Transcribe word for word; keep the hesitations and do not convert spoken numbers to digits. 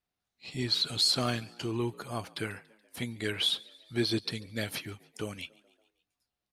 He is assigned to look after Finger's visiting nephew, Tony.